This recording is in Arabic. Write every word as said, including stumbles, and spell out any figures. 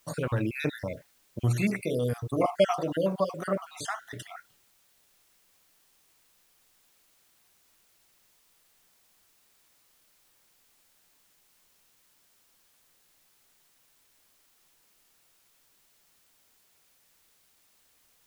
مصر مليانه وفيك تروح بقى دمياط بقى تجرب المسبك يعني.